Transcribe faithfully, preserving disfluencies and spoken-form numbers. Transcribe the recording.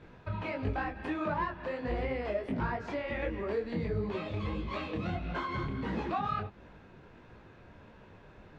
Getting back to happiness I shared with you.